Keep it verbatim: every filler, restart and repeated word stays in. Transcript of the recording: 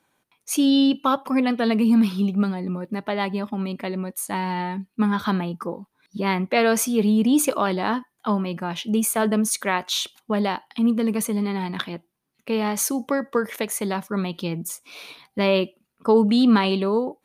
Si popcorn lang talaga yung mahilig mangalmot na palagi akong may kalmot sa mga kamay ko, 'yan. Pero si Riri, si Ola, oh my gosh, they seldom scratch, wala, hindi talaga sila nananakit. Kaya super perfect sila for my kids. Like Kobe, Milo